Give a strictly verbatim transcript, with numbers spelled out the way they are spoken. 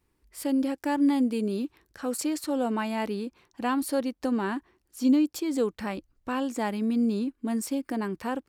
सन्ध्याकार नन्दीनि खावसे सल'मायारि रामचरितमआ जिनैथि जौथाइ पाल जारिमिननि मोनसे गोनांथार।